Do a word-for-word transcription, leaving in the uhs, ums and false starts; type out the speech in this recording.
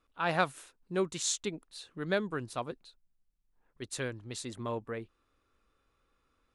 "I have no distinct remembrance of it," returned Missus Mowbray.